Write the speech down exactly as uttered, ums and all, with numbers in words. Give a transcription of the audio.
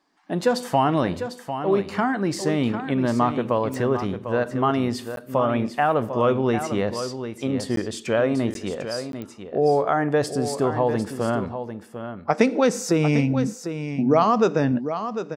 And just finally, just finally, are we currently seeing currently in the market volatility, market volatility that money is that flowing money is out of global E T Fs into Australian into E T Fs? Australian E T Fs? Or are investors, or still, are holding investors still holding firm? I think we're seeing, I think we're seeing rather than rather than